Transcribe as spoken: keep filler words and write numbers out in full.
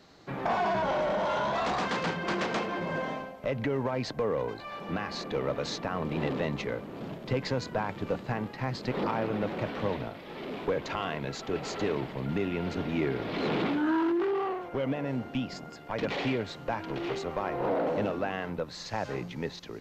Edgar Rice Burroughs, master of astounding adventure, takes us back to the fantastic island of Caprona, where time has stood still for millions of years. Where men and beasts fight a fierce battle for survival in a land of savage mystery.